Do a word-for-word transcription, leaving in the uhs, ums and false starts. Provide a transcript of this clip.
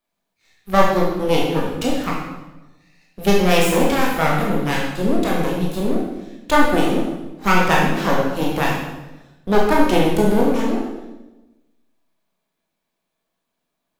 vào cuộc nghị luận triết học. Việc này xảy ra vào năm một nghìn chín trăm bảy mươi chín trong quyển Hoàn cảnh hậu hiện đại, một công trình tương đối ngắn